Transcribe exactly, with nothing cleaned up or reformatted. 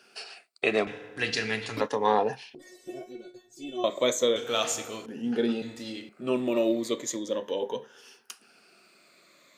ed è leggermente andato male. Sì, no, questo è il classico, gli ingredienti non monouso che si usano poco.